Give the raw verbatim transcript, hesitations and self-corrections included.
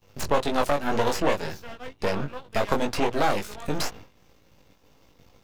Spotting auf ein anderes Level. Denn er kommentiert live im